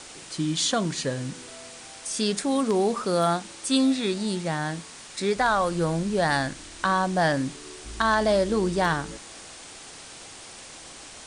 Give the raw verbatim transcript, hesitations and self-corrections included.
及圣神，起初如何，今日亦然，直到永远。阿们。阿肋路亚。